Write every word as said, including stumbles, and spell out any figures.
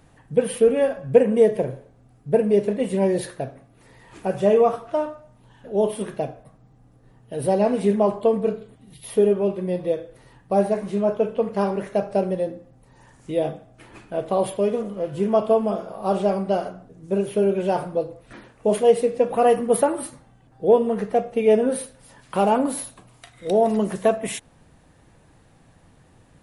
бір сөре бір метр, бір метрде жиырма бес кітап. А жай уақытта отыз кітап. Заланы жиырма алты том бір сөре болды менде. Бальзактың жиырма төрт том тағы бір кітаптар менен. Иә. Толстойдың жиырма томы ар жағында бір сөреге жақын болды. Осылай есептеп қарайтын болсаңыз, он мың кітап дегеніңіз, қараңыз, он мың кітап